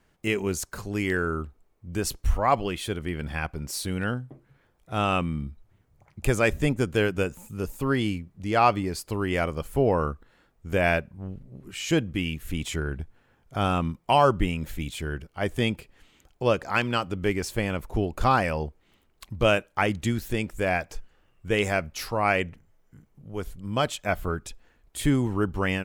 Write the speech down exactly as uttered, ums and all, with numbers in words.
it was clear this probably should have even happened sooner. Um, because I think that the the the three, the obvious three out of the four that should be featured, um, are being featured. I think. Look, I'm not the biggest fan of Cool Kyle, but I do think that they have tried with much effort to rebrand